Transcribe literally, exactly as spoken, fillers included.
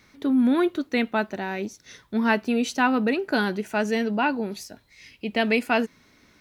Muito tempo atrás, um ratinho estava brincando e fazendo bagunça, e também fazendo